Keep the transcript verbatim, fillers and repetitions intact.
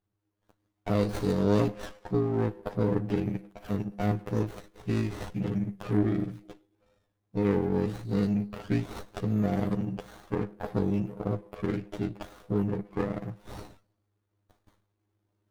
As the electrical recording and amplification improved, there was increased demand for coin-operated phonographs.